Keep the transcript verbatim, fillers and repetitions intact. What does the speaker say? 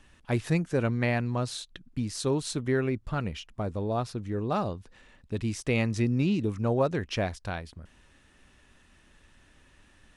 I think that a man must be so severely punished by the loss of your love that he stands in need of no other chastisement.